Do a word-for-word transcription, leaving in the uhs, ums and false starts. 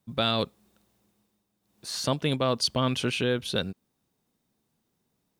about something about sponsorships and